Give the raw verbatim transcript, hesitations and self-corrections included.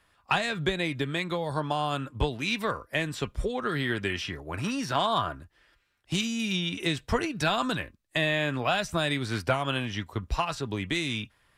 I have been a Domingo Germán believer and supporter here this year. When he's on, he is pretty dominant. And last night he was as dominant as you could possibly be.